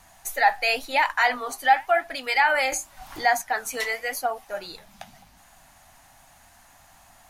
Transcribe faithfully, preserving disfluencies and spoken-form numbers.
estrategia al mostrar por primera vez las canciones de su autoría.